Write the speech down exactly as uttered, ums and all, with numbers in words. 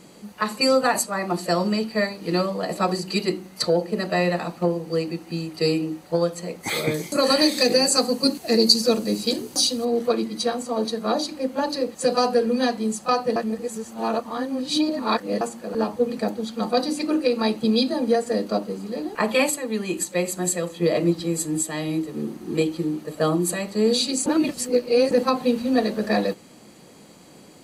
I feel that's why I'm a filmmaker, you know. Like if I was good at talking about it, I probably would be doing politics or... Probabil că de s-a făcut regizor de film și nu politician sau altceva și că îi place să vadă lumea din spate, să sară anul și la public atunci când o face. Sigur că e mai timidă în viața de toate zilele. I guess I really express myself through images and sound and making the films I do. Și să mă de fapt prin filmele pe care le